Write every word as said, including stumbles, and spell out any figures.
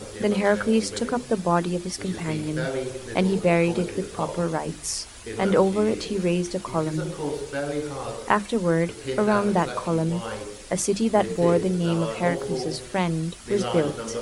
Then Heracles took up the body of his companion, and he buried it with proper rites, and over it he raised a column. Afterward, around that column, a city that bore the name of Heracles' friend was built.